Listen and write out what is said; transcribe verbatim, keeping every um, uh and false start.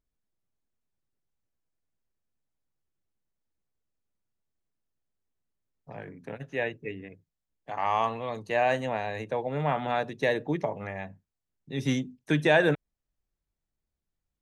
Rồi còn nó chơi thì còn nó còn chơi, nhưng mà thì tôi không giống ông thôi, tôi chơi được cuối tuần nè. Như thì tôi chơi được